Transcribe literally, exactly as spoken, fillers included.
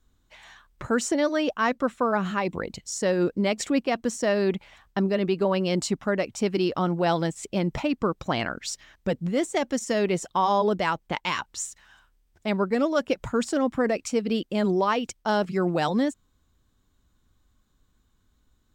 Personally, I prefer a hybrid. So next week episode, I'm going to be going into productivity on wellness in paper planners. But this episode is all about the apps. And we're going to look at personal productivity in light of your wellness.